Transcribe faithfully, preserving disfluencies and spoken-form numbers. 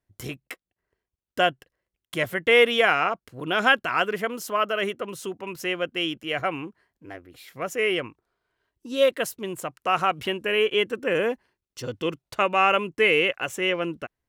धिक्, तत् केफ़ेटेरिया पुनः तादृशं स्वादरहितं सूपं सेवते इति अहं न विश्वसेयम्। एकस्मिन् सप्ताहाभ्यन्तरे एतत् चतुर्थवारं ते असेवन्त।